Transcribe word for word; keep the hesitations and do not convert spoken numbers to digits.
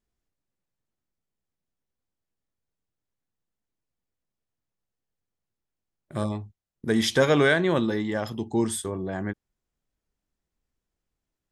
اه، ده يشتغلوا يعني ولا ياخدوا كورس ولا يعملوا؟